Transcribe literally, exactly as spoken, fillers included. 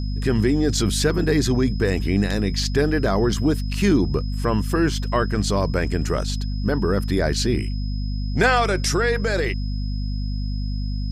The convenience of seven days a week banking and extended hours with Cube from First Arkansas Bank and Trust. Member F D I C. Now to Trey Biddy.